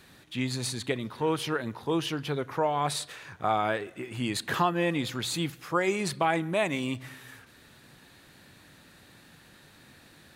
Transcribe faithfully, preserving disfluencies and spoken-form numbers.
Jesus is getting closer and closer to the cross. Uh, he is coming. He's received praise by many.